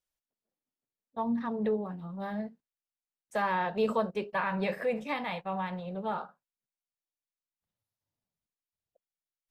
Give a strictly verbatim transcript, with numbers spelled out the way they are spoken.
ลองทำดูอะเนาะว่าจะมีคนติดตามเยอะขึ้นแค่ไหนประมาณนี้หรือเปล่า